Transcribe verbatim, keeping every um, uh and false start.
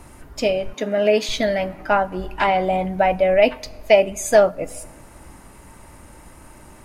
to Malaysian Langkawi Island by direct ferry service.